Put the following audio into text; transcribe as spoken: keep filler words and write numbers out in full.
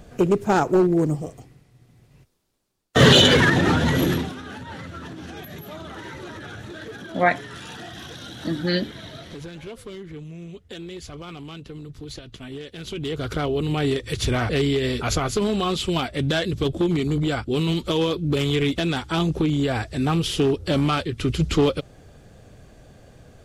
enipa a wowo no ho right mhm Central for mu ene savana mantem no posa traye enso de kakra wonu ma ye ekira eye asase ho manso a eda nipakuo mienu bi a wonum ewo gbanyiri na ankoyi a enam so ema etututo